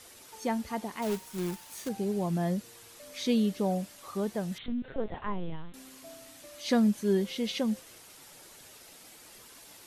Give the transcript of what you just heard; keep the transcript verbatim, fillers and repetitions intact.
将他的爱子赐给我们，是一种何等深刻的爱呀！圣子是圣